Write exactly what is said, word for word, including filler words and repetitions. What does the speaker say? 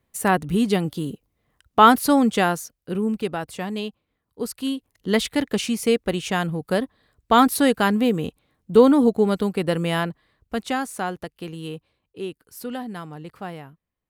ساتھ بھی جنگ کی پانچ سو انچاس روم کے بادشاہ نے اس کی لشکر کشی سے پریشان ہو کر پانچ سو اکانوے میں دونوں حکومتوں کے درمیان پچاس سال تک کے لیے ایک صلح نامہ لکھوایا ۔